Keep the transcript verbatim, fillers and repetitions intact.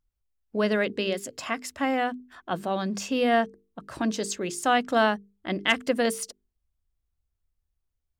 Whether it be as a taxpayer, a volunteer, a conscious recycler, an activist,